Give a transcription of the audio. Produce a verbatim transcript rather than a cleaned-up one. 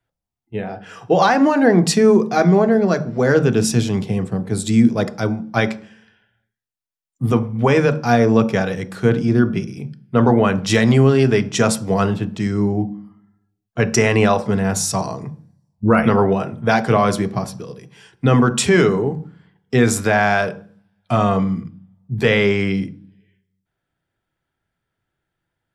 Yeah. Well, I'm wondering too, I'm wondering like where the decision came from. Because do you like, I like the way that I look at it, it could either be number one, genuinely, they just wanted to do a Danny Elfman-esque song. Right. Number one, that could always be a possibility. Number two is that um, they